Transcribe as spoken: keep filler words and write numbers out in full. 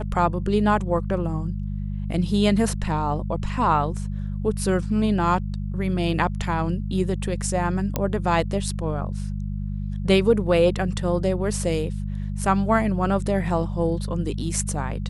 probably not worked alone, and he and his pal or pals would certainly not remain uptown either to examine or divide their spoils. They would wait until they were safe, somewhere in one of their hellholes on the east side.